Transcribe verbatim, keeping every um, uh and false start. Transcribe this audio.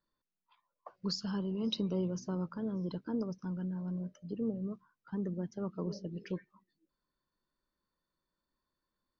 Gusa hari benshi ndabibasaba bakanyangira kandi ugasanga ni abantu batagira umurimo kandi bwacya bakagusaba icupa